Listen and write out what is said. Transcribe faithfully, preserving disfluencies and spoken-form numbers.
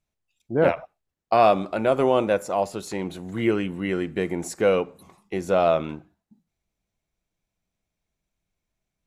Yeah. yeah. Um, another one that's also seems really, really big in scope is um,